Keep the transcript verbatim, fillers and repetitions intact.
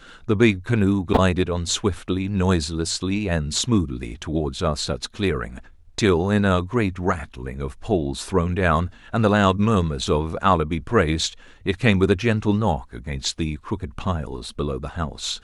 The big canoe glided on swiftly, noiselessly, and smoothly towards our Sutt's clearing, till in a great rattling of poles thrown down, and the loud murmurs of Allah be praised, it came with a gentle knock against the crooked piles below the house,